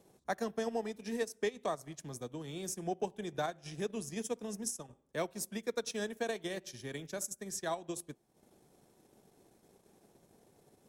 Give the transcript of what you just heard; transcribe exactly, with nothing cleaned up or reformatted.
A campanha é um momento de respeito às vítimas da doença e uma oportunidade de reduzir sua transmissão. É o que explica Tatiane Fereghetti, gerente assistencial do hospital.